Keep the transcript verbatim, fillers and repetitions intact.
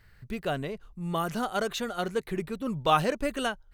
शिक्षिकेने माझा आरक्षण अर्ज खिडकीतून बाहेर फेकला.